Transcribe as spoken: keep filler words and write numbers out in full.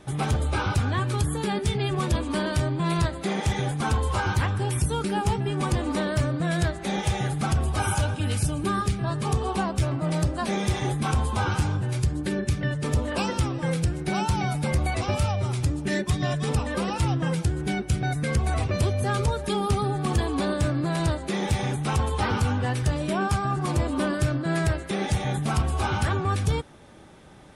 nakosela nini mwana mama nakosuka wapi mwana mama soki lisuma bakoko bapambolanga utamutu mwana mama alingaka yo mwana mama